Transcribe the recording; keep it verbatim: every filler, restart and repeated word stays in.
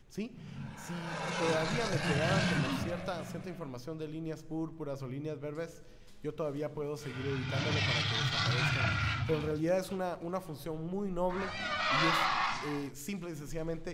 ¿sí? Si todavía me quedara como cierta, cierta información de líneas púrpuras o líneas verdes, yo todavía puedo seguir editándolo para que desaparezcan. Pero en realidad es una, una función muy noble y es eh, simple y sencillamente